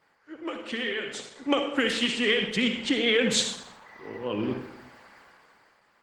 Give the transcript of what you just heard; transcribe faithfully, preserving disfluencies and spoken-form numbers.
My kids, my precious auntie kids. Oh, look.